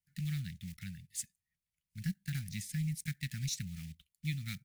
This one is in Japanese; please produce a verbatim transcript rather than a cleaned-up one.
ってもらわないとわからないんです。だったら実際に使って試してもらおうというのが